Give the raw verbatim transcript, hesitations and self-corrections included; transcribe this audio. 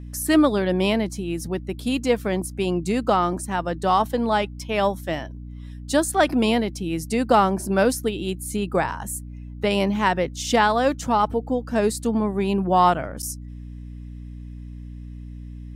similar to manatees, with the key difference being dugongs have a dolphin-like tail fin. Just like manatees, dugongs mostly eat seagrass. They inhabit shallow tropical coastal marine waters.